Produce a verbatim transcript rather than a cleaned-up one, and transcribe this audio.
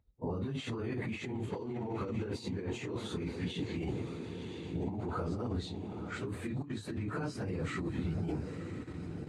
Молодой человек еще не вполне мог отдать себе отчет в своих впечатлениях. Ему показалось, что в фигуре старика, стоявшего перед ним,